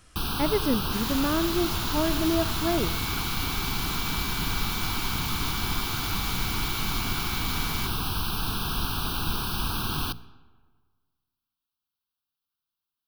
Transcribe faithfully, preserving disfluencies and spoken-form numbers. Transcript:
Evidently, the man was horribly afraid.